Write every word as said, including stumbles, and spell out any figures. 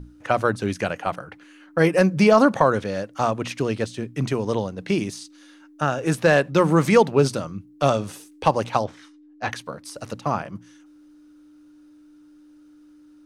covered, so he's got it covered, right? And the other part of it, uh, which Julia gets to, into a little in the piece, uh, is that the revealed wisdom of public health experts at the time